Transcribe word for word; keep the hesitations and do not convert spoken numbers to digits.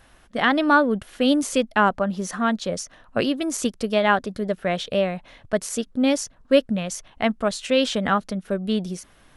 The animal would fain sit up on his haunches or even seek to get out into the fresh air, but sickness, weakness, and prostration often forbid his